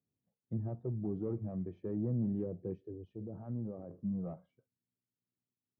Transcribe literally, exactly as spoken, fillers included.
این حتی بزرگ هم بشه، یه میلیارد داشته باشه به همین راحتی میبخشه.